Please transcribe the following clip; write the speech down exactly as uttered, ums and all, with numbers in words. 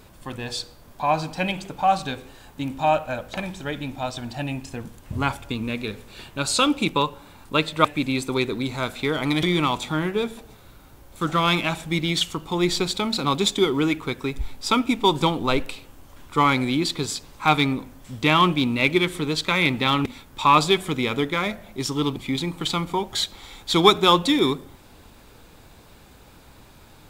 for this, positive, tending to the positive, being po uh, tending to the right being positive and tending to the left being negative. Now some people like to draw F B Ds the way that we have here. I'm going to show you an alternative for drawing F B Ds for pulley systems, and I'll just do it really quickly. Some people don't like drawing these because having down be negative for this guy and down positive for the other guy is a little confusing for some folks. So what they'll do